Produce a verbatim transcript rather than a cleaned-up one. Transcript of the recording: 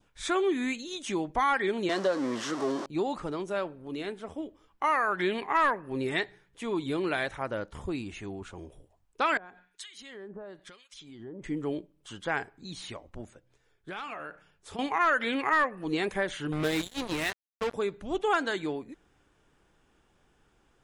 生于一九八零年的女职工，有可能在五年之后，二零二五年就迎来她的退休生活。当然，这些人在整体人群中只占一小部分。然而，从二零二五年开始，每一年都会不断的有